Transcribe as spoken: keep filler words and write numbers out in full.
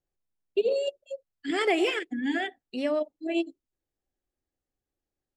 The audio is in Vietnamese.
Ý, à đấy hả? Yêu ơi.